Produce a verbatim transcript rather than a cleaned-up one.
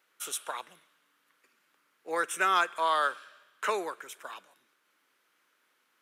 problem, or it's not our coworker's problem.